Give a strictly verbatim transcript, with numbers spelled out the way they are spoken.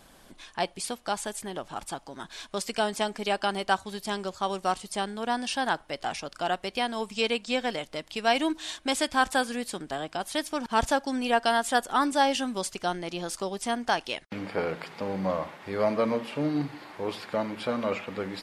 Այդպիսով կասեցնելով հարձակումը։ Ոստիկանության քրեական հետախուզության գլխավոր վարչության նորանշանակ պետ Աշոտ Կարապետյանը, ով երեկ եղել էր դեպքի վայրում, մեծ հետ հարցազրույցում տեղեկացրեց, որ հարձակումն իրականացրած անձը այժմ ոստիկանների հսկողության տակ է։ Ինքը գտնվում է հիվանդանոցում, ոստիկանության աշխատակից